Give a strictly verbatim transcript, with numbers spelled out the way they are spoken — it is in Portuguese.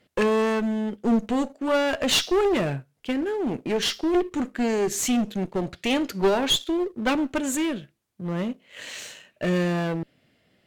um, um pouco a, a escolha, que é não, eu escolho porque sinto-me competente, gosto, dá-me prazer, não é? Um,